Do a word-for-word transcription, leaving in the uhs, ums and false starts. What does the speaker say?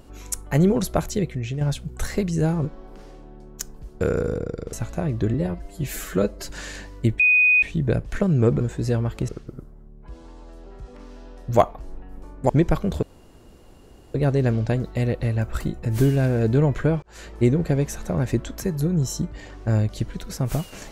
Animals parti avec une génération très bizarre. Euh, Sartar avec de l'herbe qui flotte. Et puis, puis bah, plein de mobs me faisaient remarquer ça. Voilà. Mais par contre, regardez la montagne, elle, elle a pris de l'ampleur. Et donc avec Sartar, on a fait toute cette zone ici, euh, qui est plutôt sympa.